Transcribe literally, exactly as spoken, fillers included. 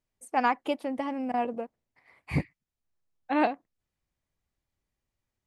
بس انا عكيت في امتحان النهارده.